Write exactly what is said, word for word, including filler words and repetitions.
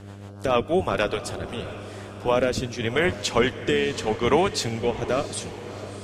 다고 말하던 사람이 부활하신 주님을 절대적으로 증거하다 준